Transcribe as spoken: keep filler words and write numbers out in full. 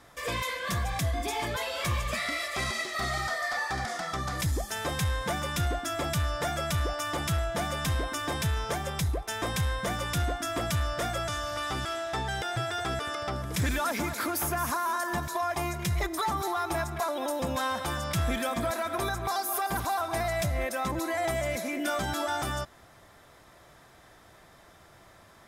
रही खुशहाल पड़ी गौआ में पौआ, रग रग में बसल हवे रहू रे ही नौआ।